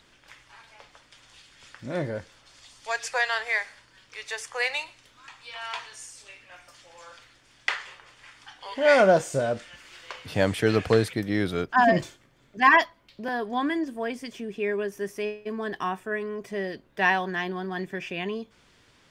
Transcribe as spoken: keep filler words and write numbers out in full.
Okay. What's going on here? You just cleaning? Yeah, just sweeping up the floor. Okay. Yeah, that's sad. Yeah, I'm sure the place could use it. Uh, that the woman's voice that you hear was the same one offering to dial nine one one for Shani?